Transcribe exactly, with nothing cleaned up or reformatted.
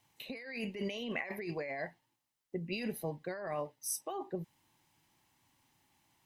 carried the name everywhere. The beautiful girl spoke of